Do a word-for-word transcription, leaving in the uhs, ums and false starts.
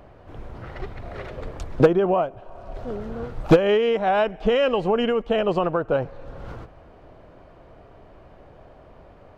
They did what? Candles. They had candles. What do you do with candles on a birthday?